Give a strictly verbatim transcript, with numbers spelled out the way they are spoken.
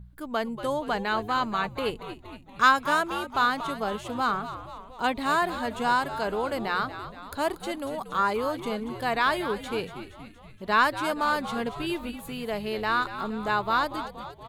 બંધો બનાવવા માટે આગામી પાંચ વર્ષમાં અઢાર હજાર કરોડના ખર્ચનું આયોજન કરાયું છે. રાજ્યમાં ઝડપી વિકસી રહેલા અમદાવાદ